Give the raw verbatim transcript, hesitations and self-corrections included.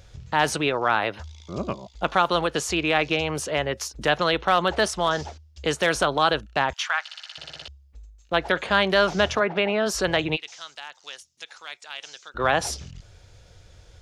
as we arrive. Oh. A problem with the C D I games, and it's definitely a problem with this one, is there's a lot of backtracking. Like, they're kind of Metroidvanias, and that you need to come back with the correct item to progress.